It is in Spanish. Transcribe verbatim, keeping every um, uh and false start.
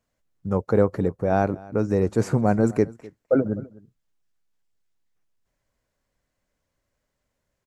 No creo que le pueda dar los derechos humanos que... por lo menos-